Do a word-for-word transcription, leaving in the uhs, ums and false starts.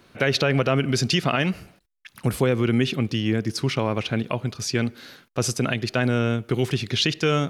Gleich steigen wir damit ein bisschen tiefer ein. Und vorher würde mich und die, die Zuschauer wahrscheinlich auch interessieren, was ist denn eigentlich deine berufliche Geschichte